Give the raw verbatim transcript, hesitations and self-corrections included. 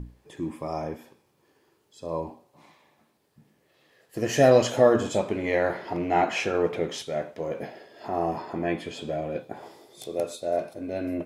two five. So for the shadowless cards, it's up in the air. I'm not sure what to expect, but uh, I'm anxious about it. So that's that. And then